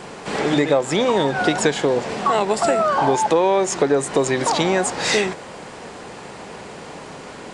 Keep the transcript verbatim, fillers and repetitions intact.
Legalzinho? O que, que você achou? Ah, gostei. Gostou? Escolheu as tuas revistinhas? Sim.